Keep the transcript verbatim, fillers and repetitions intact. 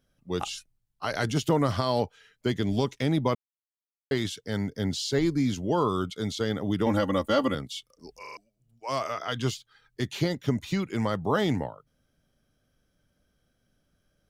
which I, I just don't know how they can look anybody in the face and, and say these words and saying we don't have enough evidence. Uh, I just, it can't compute in my brain, Mark.